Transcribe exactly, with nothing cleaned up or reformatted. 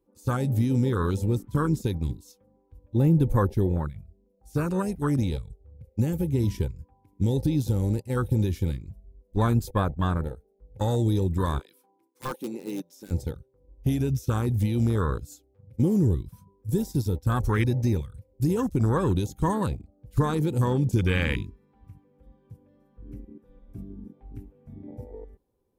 Side view mirrors with turn signals. Lane departure warning. Satellite radio. Navigation. Multi-zone air conditioning. Blind spot monitor. All-wheel drive. Parking aid sensor. Heated side view mirrors. Moonroof. This is a top-rated dealer. The open road is calling. Drive it home today.